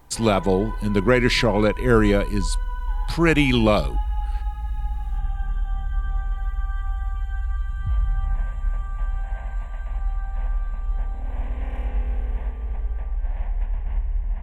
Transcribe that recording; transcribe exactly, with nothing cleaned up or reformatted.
level in the Greater Charlotte area is pretty low.